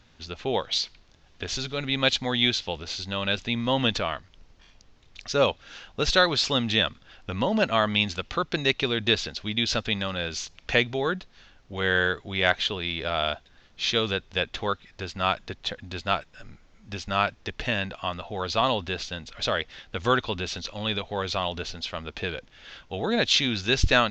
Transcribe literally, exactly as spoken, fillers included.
is the force. This is going to be much more useful. This is known as the moment arm. So let's start with Slim Jim. The moment arm means the perpendicular distance. We do something known as pegboard, where we actually uh, show that that torque does not deter, does not um, does not depend on the horizontal distance. Or sorry, the vertical distance, only the horizontal distance from the pivot. Well, we're going to choose this down